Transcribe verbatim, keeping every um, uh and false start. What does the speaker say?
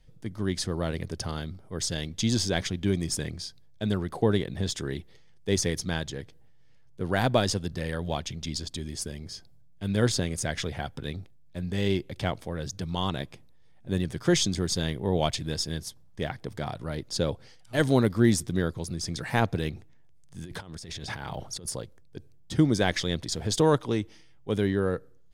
the Greeks who are writing at the time who are saying Jesus is actually doing these things, and they're recording it in history. They say it's magic. The rabbis of the day are watching Jesus do these things, and they're saying it's actually happening, and they account for it as demonic. And then you have the Christians who are saying, we're watching this, and it's the act of God, right? So everyone agrees that the miracles and these things are happening. The conversation is how. So it's like the tomb is actually empty. So historically, whether you're